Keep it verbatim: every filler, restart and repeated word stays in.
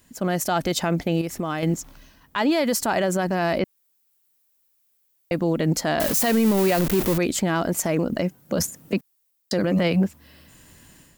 It's when I started championing Youth Minds. And yeah, it just started as like a into so many more young people reaching out and saying that they was big similar things.